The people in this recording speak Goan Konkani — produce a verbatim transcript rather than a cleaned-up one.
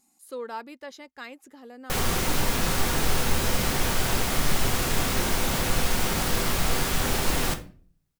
सोडा बी तशें कांयच घालना.